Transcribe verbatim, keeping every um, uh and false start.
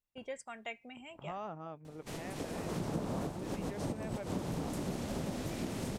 Teachers contact में हैं क्या? हाँ हाँ मतलब हैं, टीचर्स तो हैं पर